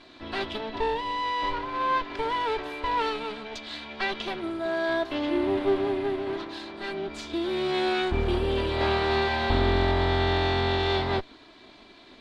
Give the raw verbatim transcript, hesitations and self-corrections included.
I can be a good friend. I can love you until the end.